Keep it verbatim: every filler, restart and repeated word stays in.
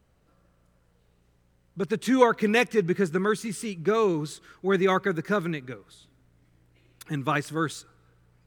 But the two are connected because the mercy seat goes where the Ark of the Covenant goes, and vice versa.